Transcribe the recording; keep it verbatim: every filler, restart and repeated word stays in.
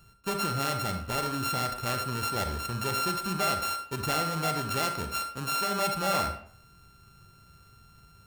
Get your hands on buttery soft cashmere sweaters from just sixty bucks, Italian leather jackets, and so much more.